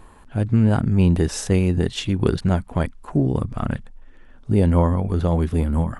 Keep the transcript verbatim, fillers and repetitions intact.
I do not mean to say that she was not quite cool about it. Leonora was always Leonora.